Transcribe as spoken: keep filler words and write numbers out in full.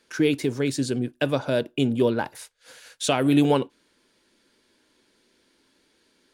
creative racism you've ever heard in your life. So I really want